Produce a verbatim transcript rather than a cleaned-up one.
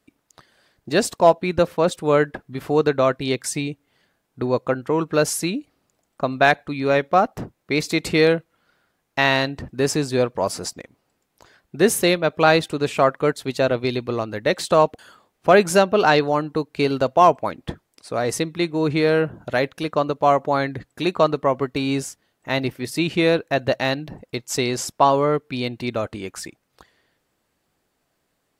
Just copy the first word before the .exe, do a control plus C, come back to UiPath, paste it here, and this is your process name. This same applies to the shortcuts which are available on the desktop. For example, I want to kill the PowerPoint. So I simply go here, right click on the PowerPoint, click on the properties, and if you see here at the end, it says power pnt.exe.